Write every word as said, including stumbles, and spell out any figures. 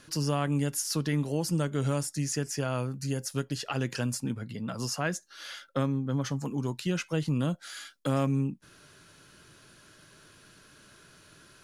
sozusagen jetzt zu den Großen da gehörst, die es jetzt ja, die jetzt wirklich alle Grenzen übergehen. Also das heißt, ähm, wenn wir schon von Udo Kier sprechen, ne, ähm,